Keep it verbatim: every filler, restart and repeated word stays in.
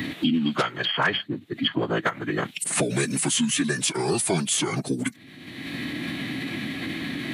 inden udgangen af seksten, at de skulle have været i gang med det her. Formanden for Sydsjællands Ørredfond, Søren Grote.